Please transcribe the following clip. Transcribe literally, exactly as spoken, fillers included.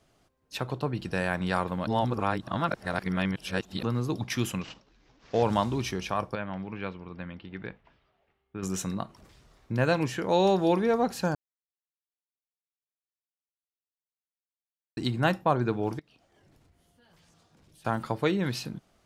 Çako tabii ki de yani yardıma. Ama hızlı uçuyorsunuz. Ormanda uçuyor. Çarpı hemen vuracağız burada deminki gibi. Hızlısından. Neden uçuyor? Oo Warwick'e bak sen. Ignite var bir de Warwick. Sen kafayı yemişsin.